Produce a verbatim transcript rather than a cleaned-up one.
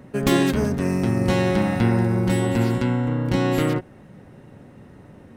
Forgiven.